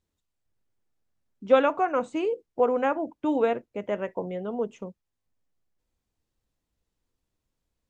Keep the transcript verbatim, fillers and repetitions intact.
Yo lo conocí por una booktuber que te recomiendo mucho.